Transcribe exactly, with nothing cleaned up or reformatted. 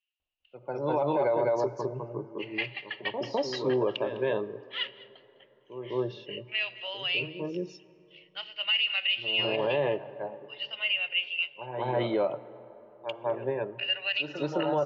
Tô fazendo lá pra gravação, a culpa sua, tá vendo? Poxa. Meu, bom, hein? Nossa, eu tomaria uma brejinha hoje. Não é, cara. Hoje eu tomaria uma brejinha. Aí, ó. Tá vendo? Mas eu não vou nem se você não